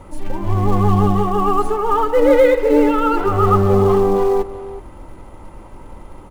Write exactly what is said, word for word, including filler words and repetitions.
Sposa di Chiara